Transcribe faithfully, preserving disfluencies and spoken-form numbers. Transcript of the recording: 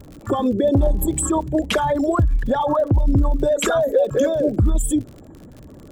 Comme bénédiction pour Kaïmoun, Yahweh bon yon bébé. Ça fait que pour grand succès.